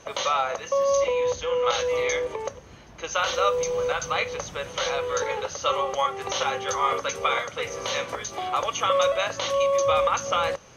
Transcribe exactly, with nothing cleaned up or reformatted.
Goodbye, this is see you soon, my dear. Cause I love you and I'd like to spend forever in the subtle warmth inside your arms like fireplaces' embers. I will try my best to keep you by my side.